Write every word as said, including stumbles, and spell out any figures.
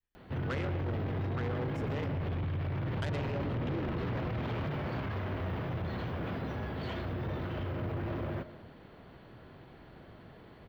Rail, rail today. nine a.m.